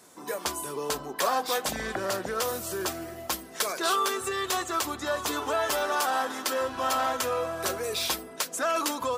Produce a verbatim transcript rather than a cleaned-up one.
Never mu papa tina nyonse. Chawizi na chakutia chibwele la alibemano. Saguko